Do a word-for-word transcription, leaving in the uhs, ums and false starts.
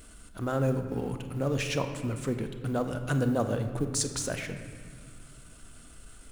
A man overboard, another shot from the frigate, another and another in quick succession.